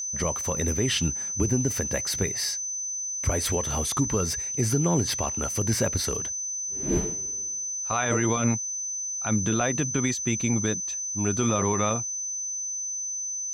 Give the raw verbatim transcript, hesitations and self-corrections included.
drug for innovation within the fintech space. PricewaterhouseCoopers is the knowledge partner for this episode. Hi everyone. I'm delighted to be speaking with Mridul Arora.